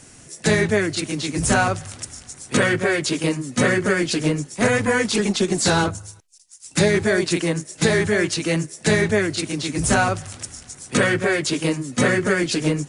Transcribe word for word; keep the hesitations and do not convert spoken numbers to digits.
Peri peri chicken chicken sub. Peri peri chicken, peri peri chicken, peri peri chicken chicken sub. Peri peri chicken, peri peri chicken, peri peri chicken chicken sub. Peri peri chicken, peri peri chicken,